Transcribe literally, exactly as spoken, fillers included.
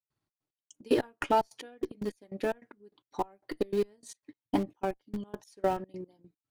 They are clustered in the center with park areas and parking lots surrounding them.